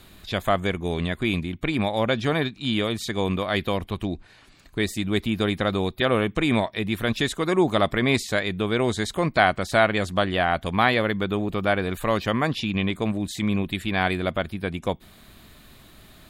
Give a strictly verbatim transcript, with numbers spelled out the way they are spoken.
ci fa vergogna. Quindi il primo ho ragione io e il secondo hai torto tu. Questi due titoli tradotti. Allora, il primo è di Francesco De Luca, la premessa è doverosa e scontata, Sarri ha sbagliato, mai avrebbe dovuto dare del frocio a Mancini nei convulsi minuti finali della partita di Coppa